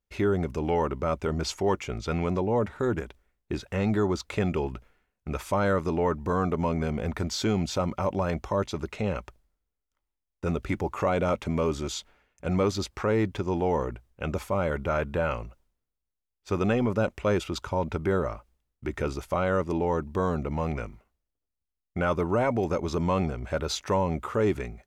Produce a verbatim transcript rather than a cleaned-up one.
hearing of the Lord about their misfortunes. And when the Lord heard it, his anger was kindled, and the fire of the Lord burned among them and consumed some outlying parts of the camp. Then the people cried out to Moses, and Moses prayed to the Lord, and the fire died down. So the name of that place was called Taberah, because the fire of the Lord burned among them. Now the rabble that was among them had a strong craving,